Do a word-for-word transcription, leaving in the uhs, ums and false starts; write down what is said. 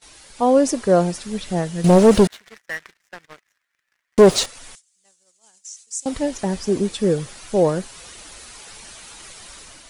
Always a girl has to pretend, and never did she defend its semblance. Which, nevertheless, is sometimes absolutely true, for